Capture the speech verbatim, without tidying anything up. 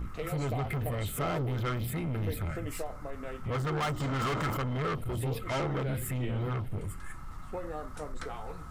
He was looking for a sign he's already seen many times. It wasn't like he was looking for miracles, he's already seen miracles. Swing arm comes down.